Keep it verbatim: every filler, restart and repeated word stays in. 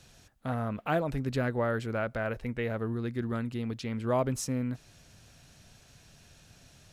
Um, I don't think the Jaguars are that bad. I think they have a really good run game with James Robinson.